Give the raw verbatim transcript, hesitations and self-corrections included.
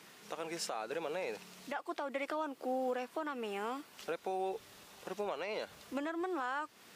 Takkan kisah dari mana ya? Dak aku tahu dari kawanku, Revo namanya. Revo, Revo mana ya? Bener men lah.